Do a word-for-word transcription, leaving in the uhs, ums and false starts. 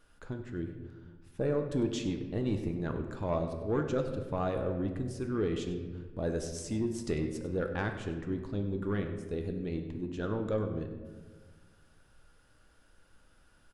country failed to achieve anything that would cause or justify a reconsideration by the seceded states of their action to reclaim the grants they had made to the general government